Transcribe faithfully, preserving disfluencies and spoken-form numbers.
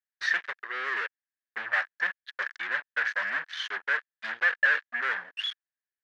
queste categorie compatte, sportive, performance, super, iper e bonus.